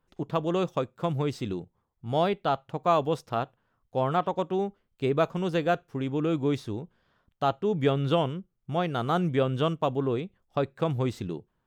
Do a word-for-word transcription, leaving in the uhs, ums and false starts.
উঠাবলৈ সক্ষম হৈছিলোঁ। মই তাত থকা অৱস্থাত কৰ্ণাটকতো কেইবাখনো জেগাত ফুৰিবলৈ গৈছোঁ, তাতো ব্যঞ্জন মই নানান ব্যঞ্জন পাবলৈ সক্ষম হৈছিলোঁ।